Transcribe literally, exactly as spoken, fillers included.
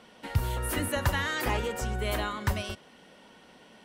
Since I found out you cheated on me.